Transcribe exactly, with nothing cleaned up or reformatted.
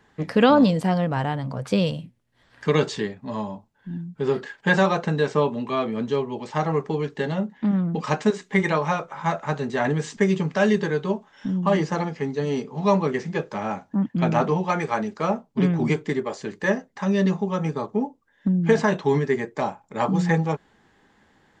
그런 어, 인상을 말하는 거지. 그렇지. 어. 음, 그래서 회사 같은 데서 뭔가 면접을 보고 사람을 뽑을 때는 뭐 음, 같은 스펙이라고 하, 하, 든지 아니면 스펙이 좀 딸리더라도 아, 이 음, 사람이 굉장히 호감 가게 생겼다. 음, 그러니까 음, 나도 호감이 가니까 우리 음, 고객들이 봤을 때 당연히 호감이 가고 음, 회사에 도움이 되겠다라고 음. 생각